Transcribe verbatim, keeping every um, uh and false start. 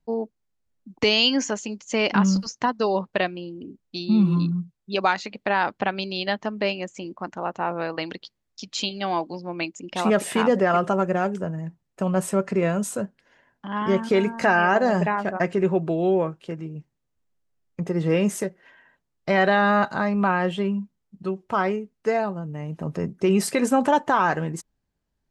denso, assim, de ser Hum, assustador pra mim. E, uhum, e eu acho que pra para menina também, assim, enquanto ela tava, eu lembro que, que tinham alguns momentos em que ela tinha a filha ficava dela, ela estava triste. grávida, né? Então nasceu a criança e aquele Ah, eu não cara, que- lembrava. aquele robô, aquele inteligência, era a imagem do pai dela, né? Então tem, tem isso que eles não trataram. Eles